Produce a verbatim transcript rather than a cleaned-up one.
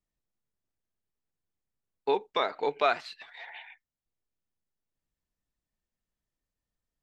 Opa, qual parte?